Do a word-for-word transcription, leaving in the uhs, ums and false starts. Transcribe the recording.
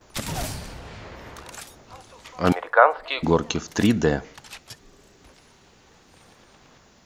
Американские горки в три дэ.